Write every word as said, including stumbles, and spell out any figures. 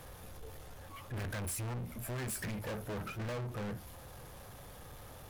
La canción fue escrita por Lauper.